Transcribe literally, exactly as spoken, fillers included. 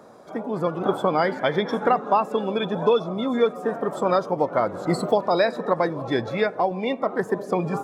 A inclusão de profissionais, a gente ultrapassa o número de dois mil e oitocentos profissionais convocados. Isso fortalece o trabalho do dia a dia, aumenta a percepção de